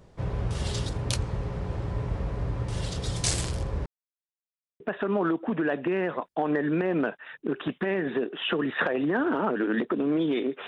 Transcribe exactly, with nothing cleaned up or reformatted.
Pas seulement le coût de la guerre en elle-même euh, qui pèse sur l'Israélien, hein, l'économie est,